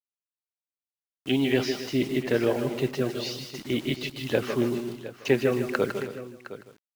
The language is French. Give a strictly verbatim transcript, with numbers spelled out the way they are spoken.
L'université est alors locataire du site et étudie la faune cavernicole.